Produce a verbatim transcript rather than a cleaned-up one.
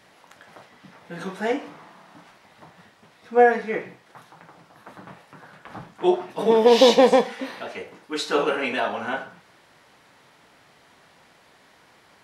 Wanna go play? Come right here. Oh, oh shit. Okay, we're still learning that one, huh?